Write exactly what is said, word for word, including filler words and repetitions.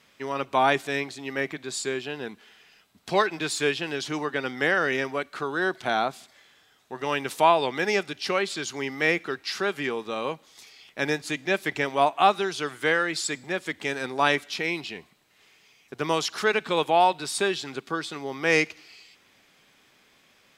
You want to buy things and you make a decision. And important decision is who we're going to marry and what career path we're going to follow. Many of the choices we make are trivial, though, and insignificant, while others are very significant and life-changing. The most critical of all decisions a person will make